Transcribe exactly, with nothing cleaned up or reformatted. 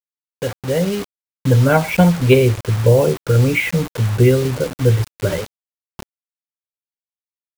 That day, the merchant gave the boy permission to build the display.